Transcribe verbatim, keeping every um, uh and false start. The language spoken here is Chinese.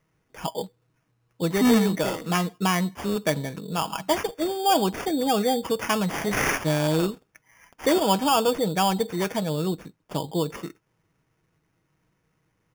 头，我觉得这是一个蛮蛮基本的礼貌嘛。但是因为我是没有认出他们是谁，所以我通常都是你知道吗？就直接看着我的路子走过去。